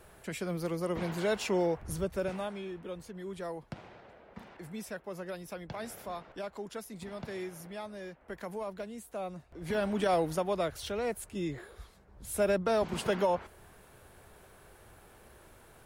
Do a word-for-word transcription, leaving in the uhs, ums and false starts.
siedem zero zero w Międzyrzeczu z weteranami biorącymi udział w misjach poza granicami państwa. Jako uczestnik dziewiątej zmiany P K W Afganistan wziąłem udział w zawodach strzeleckich, Serie B, oprócz tego